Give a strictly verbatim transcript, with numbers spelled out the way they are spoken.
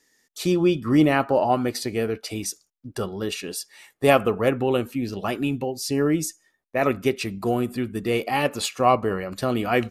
Kiwi, green apple, all mixed together, tastes delicious. They have the Red Bull infused lightning bolt series. That'll get you going through the day. Add the strawberry. I'm telling you, I've